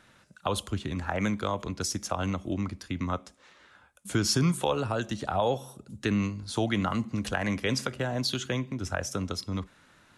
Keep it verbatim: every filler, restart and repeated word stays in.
Ausbrüche in Heimen gab und das die Zahlen nach oben getrieben hat. Für sinnvoll halte ich auch, den sogenannten kleinen Grenzverkehr einzuschränken. Das heißt dann, dass nur noch